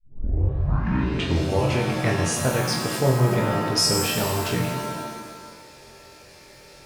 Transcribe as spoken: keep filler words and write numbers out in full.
to logic and aesthetics before moving on to sociology.